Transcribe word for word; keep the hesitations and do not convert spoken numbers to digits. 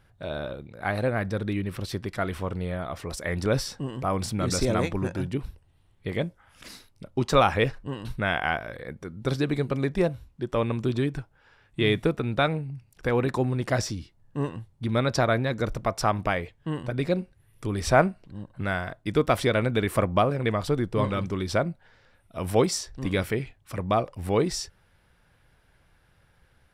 Uh, akhirnya ngajar di University California of Los Angeles mm. tahun sembilan belas enam puluh tujuh, ya kan? Nah, Ucelah ya. Mm. Nah, uh, terus dia bikin penelitian di tahun enam puluh tujuh itu, yaitu tentang teori komunikasi. Mm. Gimana caranya agar tepat sampai. Mm. Tadi kan tulisan. Mm. Nah, itu tafsirannya dari verbal yang dimaksud dituang mm. dalam tulisan. Uh, voice, tiga V, mm. verbal, voice.